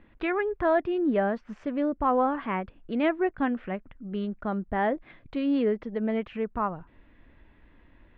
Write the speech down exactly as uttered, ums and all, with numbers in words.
During thirteen years, the civil power had, in every conflict, been compelled to yield to the military power.